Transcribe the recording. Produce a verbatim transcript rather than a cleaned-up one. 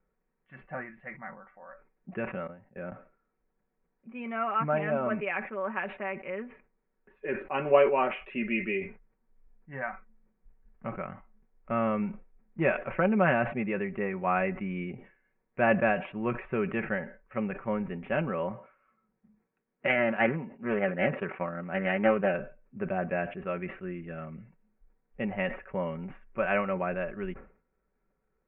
just tell you to take my word for it. Definitely, yeah. Do you know offhand um, what the actual hashtag is? It's unwhitewashed T B B. Yeah. Okay. Um. Yeah, a friend of mine asked me the other day why the Bad Batch looks so different from the clones in general, and I didn't really have an answer for him. I mean, I know that the Bad Batch is obviously um, enhanced clones, but I don't know why that really